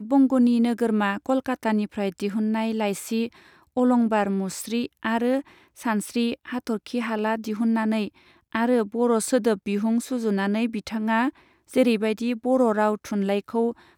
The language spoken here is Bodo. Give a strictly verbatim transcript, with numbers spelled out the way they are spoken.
बंग'नि नोगोरमा कलकातानिफ्राय दिहुननाय लाइसि अलंबार मुस्रि आरो सानस्रि हाथर्खि हाला दिहुननानै आरो बर' सोदोब बिहुं सुजुनानै बिथाङा जेरैबादि बर' राव थुनलाइखौ